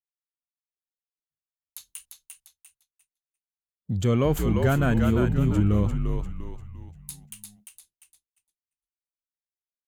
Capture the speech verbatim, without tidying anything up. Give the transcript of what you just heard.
Jọ̀lọ́ọ̀fù Ghana ni ó dùn jùlọ.